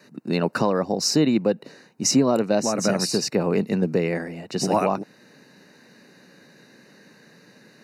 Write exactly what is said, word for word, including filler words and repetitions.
you know, color a whole city, but you see a lot of vests lot in of San vests. Francisco in, in the Bay Area. Just like walk.